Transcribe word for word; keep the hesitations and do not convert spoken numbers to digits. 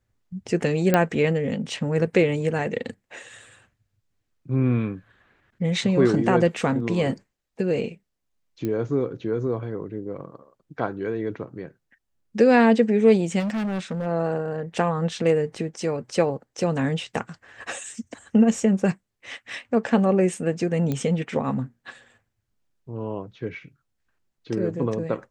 就等于依赖别人的人成为了被人依赖的人，嗯，人生有会有一个很大的这个转变。对，角色角色还有这个感觉的一个转变。对啊，就比如说以前看到什么蟑螂之类的，就叫叫叫男人去打，那现在要看到类似的，就得你先去抓嘛。哦，确实就是对对对。不能等，